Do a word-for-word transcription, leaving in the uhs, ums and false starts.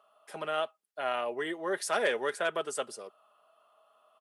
coming up. Uh, we we're excited. We're excited about this episode.